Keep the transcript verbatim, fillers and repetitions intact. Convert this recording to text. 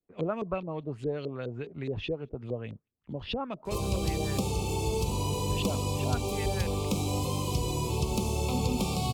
עולם הבא מאוד עוזר ליישר את הדברים. כלומר, שם הכל כבר יהיה, שם, שם יהיה...